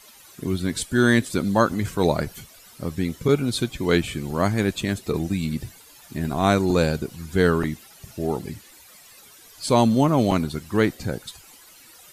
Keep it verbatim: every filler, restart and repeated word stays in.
It was an experience that marked me for life, of being put in a situation where I had a chance to lead, and I led very poorly. Psalm one oh one is a great text.